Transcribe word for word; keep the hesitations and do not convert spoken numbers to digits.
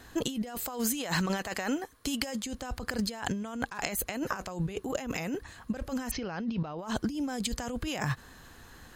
Ida Fauziah mengatakan tiga juta pekerja non-A S N atau B U M N berpenghasilan di bawah lima juta rupiah.